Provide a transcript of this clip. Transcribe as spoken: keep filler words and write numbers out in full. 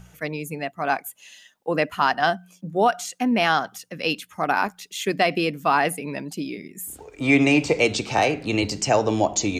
friend using their products or their partner, what amount of each product should they be advising them to use? You need to educate. You need to tell them what to